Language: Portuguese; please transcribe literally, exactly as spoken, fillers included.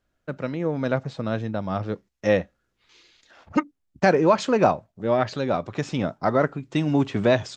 É, pra mim, o melhor personagem da Marvel é. Cara, eu acho legal. Eu acho legal. Porque assim, ó, agora que tem um multiverso.